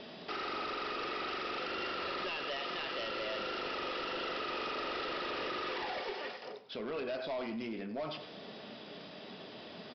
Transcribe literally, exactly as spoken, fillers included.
Not that, not that bad. So really, that's all you need. And once